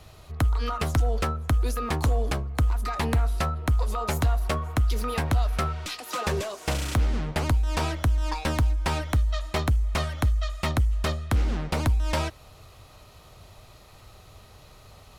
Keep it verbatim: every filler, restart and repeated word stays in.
I'm not a fool, losing my cool. I've got enough of all the stuff. Give me a love, that's what I love.